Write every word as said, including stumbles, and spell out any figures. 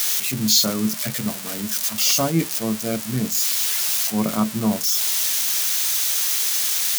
hinsawdd economaidd a llai o ddefnydd o'r adnodd.